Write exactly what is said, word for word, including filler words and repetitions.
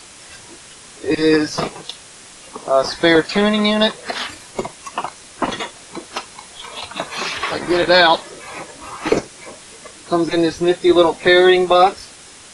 is a spare tuning unit. If I get it out, comes in this nifty little carrying box.